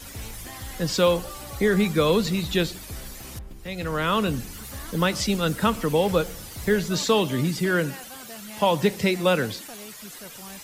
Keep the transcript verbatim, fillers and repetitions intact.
And so here he goes. He's just hanging around, and it might seem uncomfortable, but here's the soldier. He's hearing Paul dictate letters.